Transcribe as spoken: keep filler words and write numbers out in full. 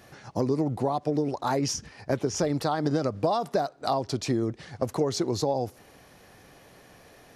a little drop, a little ice at the same time. And then above that altitude, of course, it was all